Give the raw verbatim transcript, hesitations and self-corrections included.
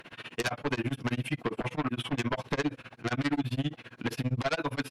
Et la prod est juste magnifique, quoi. Franchement, le son est mortel, la mélodie, c'est une balade en fait.